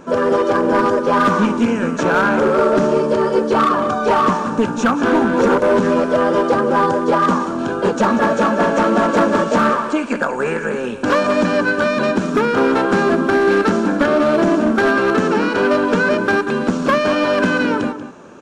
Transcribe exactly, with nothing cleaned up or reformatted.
You did a jive. The jungle jive. The jungle, jungle, jungle, jungle jive. Take it away, Ray.